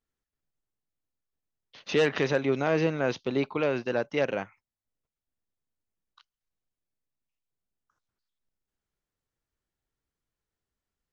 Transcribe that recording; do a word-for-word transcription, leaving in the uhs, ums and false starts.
Sí, el que salió una vez en las películas de la Tierra.